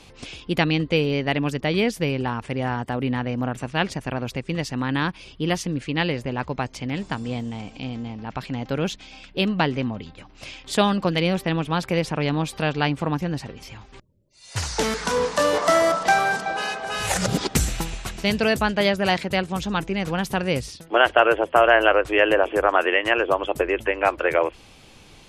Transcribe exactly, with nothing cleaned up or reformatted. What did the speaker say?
Y también te daremos detalles de la Feria Taurina de Moralzarzal. Se ha cerrado este fin de semana y las semifinales de la Copa Chenel también en, en la página de toros en Valdemorillo. Son contenidos, tenemos más que desarrollamos tras la información de servicio. Dentro de pantallas de la E G T, Alfonso Martínez, buenas tardes. Buenas tardes. Hasta ahora en la red vial de la Sierra Madrileña les vamos a pedir tengan precaución.